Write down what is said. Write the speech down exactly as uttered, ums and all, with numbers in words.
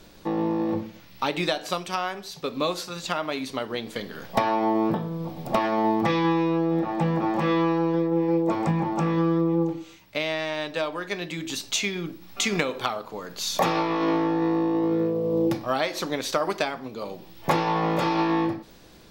I do that sometimes, but most of the time I use my ring finger. And uh, we're gonna do just two two note power chords. Alright, so we're gonna start with that. We're gonna go